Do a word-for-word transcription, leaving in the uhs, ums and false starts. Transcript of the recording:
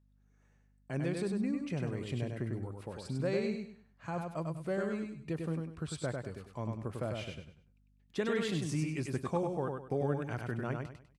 And there's a new generation entering the workforce, and they have a very different perspective on the profession. Generation Z is the cohort born after nineteen